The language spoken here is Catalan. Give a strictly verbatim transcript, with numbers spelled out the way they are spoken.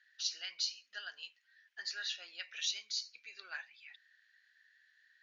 El silenci de la nit ens les feia presents i pidolàries.